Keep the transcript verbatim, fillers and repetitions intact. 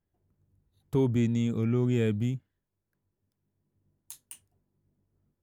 Tóbi ni olórí ẹbí.